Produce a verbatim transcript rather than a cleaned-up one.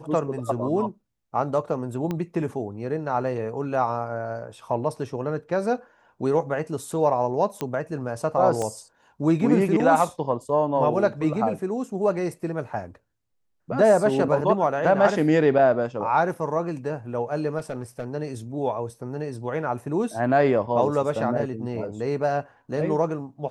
اكتر من طبعا زبون اه عنده اكتر من زبون بالتليفون، يرن عليا يقول لي ع- خلص لي شغلانه كذا، ويروح باعت لي الصور على الواتس وباعت لي المقاسات على الواتس، بس ويجيب ويجي يلاقي الفلوس. حاجته خلصانه ما بقولك وكل بيجيب حاجه. الفلوس وهو جاي يستلم الحاجه. ده يا بس باشا والموضوع بخدمه على ده عيني. ماشي عارف ميري بقى يا باشا بقى. عارف الراجل ده لو قال لي مثلا استناني اسبوع او استناني اسبوعين على الفلوس، عينيا هقول له خالص، يا باشا عينيا استناك اللي انت الاثنين. عايزه. ليه بقى؟ لانه ايوه. راجل